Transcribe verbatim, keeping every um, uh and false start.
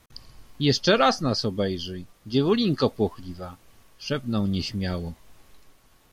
Jeszcze raz nas obejrzyj, dziewulinko płochliwa! — szepnął nieśmiało.